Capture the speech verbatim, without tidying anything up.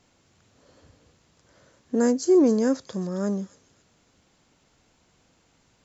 найди меня в тумане